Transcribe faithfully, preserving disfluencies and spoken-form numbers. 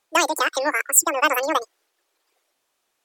Dans les deux cas, elle mourra en supernova dans un million d'années.